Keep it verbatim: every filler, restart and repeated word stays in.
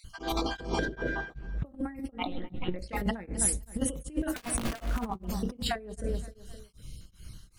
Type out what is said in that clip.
understand the notes. Visit super fashion dot com and you can show your